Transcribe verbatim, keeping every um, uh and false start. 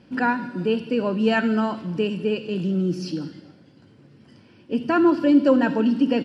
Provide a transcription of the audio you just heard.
de este gobierno desde el inicio. Estamos frente a una política